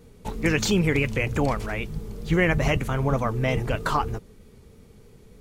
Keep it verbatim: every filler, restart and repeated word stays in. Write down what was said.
There's a team here to get Van Dorn, right? He ran up ahead to find one of our men who got caught in the...